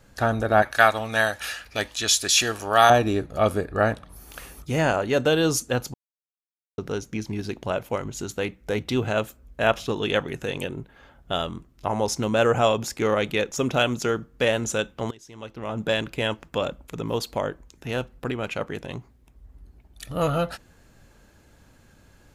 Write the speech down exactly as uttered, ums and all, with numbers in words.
time that I got on there, like just the sheer variety of, of it, right? Yeah, yeah, that is that's those these music platforms is they they do have absolutely everything, and um, almost no matter how obscure I get, sometimes there are bands that only seem like they're on Bandcamp, but for the most part, they have pretty much everything. Uh huh.